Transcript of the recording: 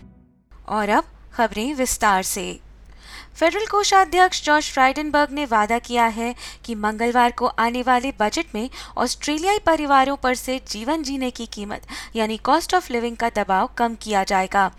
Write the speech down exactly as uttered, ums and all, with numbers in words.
और अब खबरें विस्तार से। फेडरल कोषाध्यक्ष जॉश फ्राइडेनबर्ग ने वादा किया है कि मंगलवार को आने वाले बजट में ऑस्ट्रेलियाई परिवारों पर से जीवन जीने की कीमत यानी कॉस्ट ऑफ लिविंग का दबाव कम किया जाएगा।